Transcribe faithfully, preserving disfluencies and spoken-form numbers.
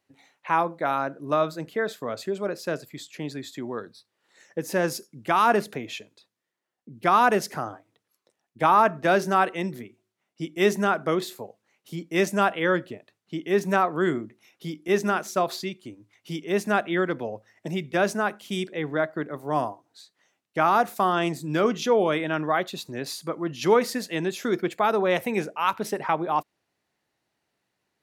how God loves and cares for us. Here's what it says if you change these two words. It says, God is patient. God is kind. God does not envy. He is not boastful. He is not arrogant. He is not rude. He is not self-seeking. He is not irritable. And he does not keep a record of wrongs. God finds no joy in unrighteousness, but rejoices in the truth, which, by the way, I think is opposite how we often